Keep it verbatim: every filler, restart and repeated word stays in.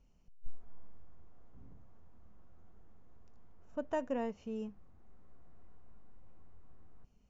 фотографии